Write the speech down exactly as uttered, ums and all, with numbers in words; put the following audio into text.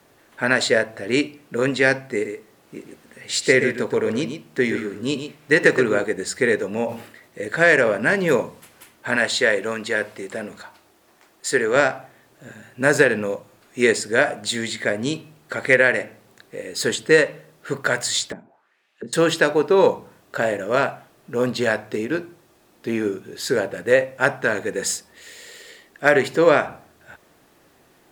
話し合ったり論じ合ってしているところにというふうに出てくるわけですけれども、彼らは何を話し合い論じ合っていたのか。それはナザレのイエスが十字架にかけられ、そして復活した。そうしたことを彼らは論じ合っているという姿であったわけです。ある人は